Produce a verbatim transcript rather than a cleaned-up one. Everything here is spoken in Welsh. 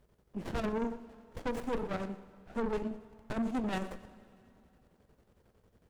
i hawl, perfurwain, hywyn, anhunedd.